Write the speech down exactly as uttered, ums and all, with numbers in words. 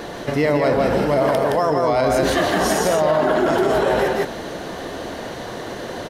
idea what, what a war was. So